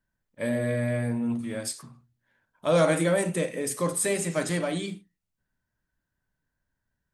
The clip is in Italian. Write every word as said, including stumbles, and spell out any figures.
Eh, non riesco. Allora, praticamente eh, Scorsese faceva i...